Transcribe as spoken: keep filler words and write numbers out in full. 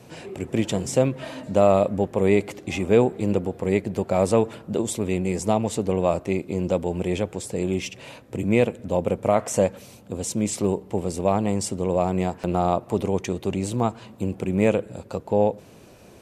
Pripričan sem, da bo projekt živel in da bo projekt dokazal, da v Sloveniji znamo sodelovati in da bo mreža postajališč primer dobre prakse v smislu povezovanja in sodelovanja na področju turizma in primer, kako